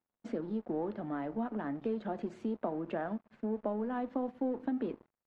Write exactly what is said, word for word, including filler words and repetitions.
紹伊古同埋烏克蘭基礎設施部長庫布拉科夫分別